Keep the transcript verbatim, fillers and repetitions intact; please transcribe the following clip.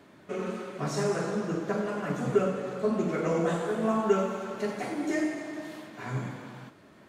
Mà sao lại không được trăm năm hạnh phúc được, không được là đồ bạc lông long được, chắc chắn chứ. À,